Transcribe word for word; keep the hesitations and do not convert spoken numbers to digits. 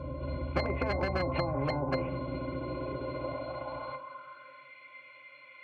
Let me say it one more time loudly.